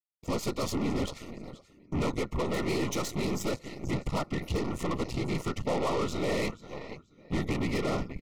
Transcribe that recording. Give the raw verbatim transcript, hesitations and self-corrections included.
Plus, it doesn't mean there's no good programming. It just means that if you pop your kid in front of a T V for twelve hours a day, you're going to get a